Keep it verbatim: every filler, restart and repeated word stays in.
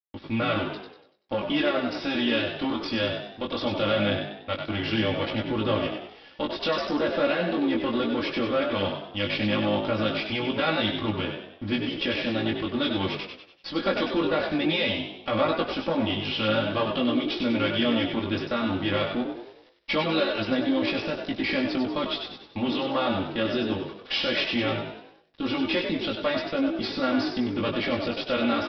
naród, o Iran, Syrię, Turcję, bo to są tereny, na których żyją właśnie Kurdowie. Od czasu referendum niepodległościowego, jak się miało okazać nieudanej próby wybicia się na niepodległość, słychać o Kurdach mniej, a warto przypomnieć, że w autonomicznym regionie Kurdystanu w Iraku ciągle znajdują się setki tysięcy uchodźców, muzułmanów, jazydów, chrześcijan, którzy uciekli przed państwem islamskim w dwa tysiące czternastym